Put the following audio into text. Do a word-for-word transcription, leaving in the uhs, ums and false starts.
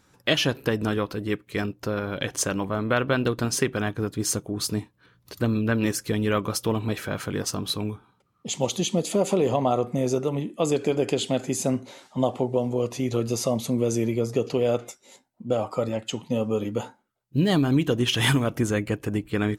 Esett egy nagyot egyébként egyszer novemberben, de utána szépen elkezdett visszakúszni. Nem, nem néz ki annyira aggasztónak, megy felfelé a Samsung. És most is megy felfelé, ha már ott nézed, ami azért érdekes, mert hiszen a napokban volt hír, hogy a Samsung vezérigazgatóját be akarják csukni a bőribe. Nem, mert mit ad Isten január tizenkettedikén,